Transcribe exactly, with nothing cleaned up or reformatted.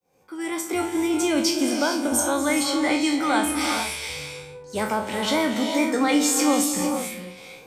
Вы растрепанные девочки с бантом, сползающим на один глаз. Я воображаю, будто это мои сестры.